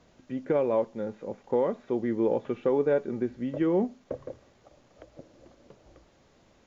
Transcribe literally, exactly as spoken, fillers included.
speaker loudness, of course, so we will also show that in this video.